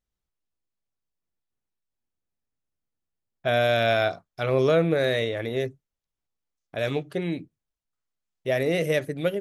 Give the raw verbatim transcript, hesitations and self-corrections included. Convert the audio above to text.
آه انا والله ما يعني ايه، انا ممكن، يعني ايه هي في دماغي